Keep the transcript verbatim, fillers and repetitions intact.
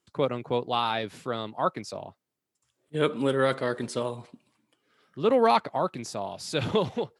quote unquote live from Arkansas. Yep, Little Rock, Arkansas. Little Rock, Arkansas. So